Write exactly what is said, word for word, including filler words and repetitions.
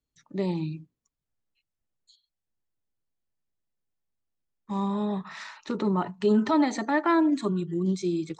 네. 아 저도 막 이렇게 인터넷에 빨간 점이 뭔지 이제